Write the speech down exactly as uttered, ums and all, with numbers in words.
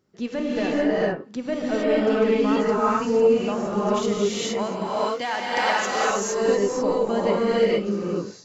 Given the given already the mass of single long motion on, there are doubts for scope for further improvement.